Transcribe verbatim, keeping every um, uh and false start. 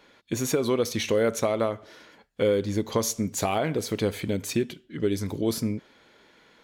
Es ist ja so, dass die Steuerzahler äh, diese Kosten zahlen. Das wird ja finanziert über diesen großen